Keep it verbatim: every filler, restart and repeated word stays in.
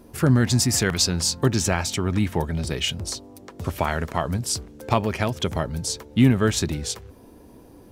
for emergency services or disaster relief organizations, for fire departments, public health departments, universities,